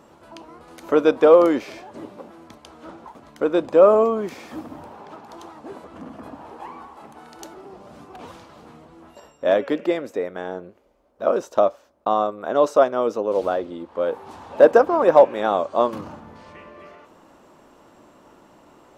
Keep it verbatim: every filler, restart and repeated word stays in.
For the Doge. For the Doge. Yeah, good games day, man. That was tough. Um, and also I know it was a little laggy, but that definitely helped me out. Um,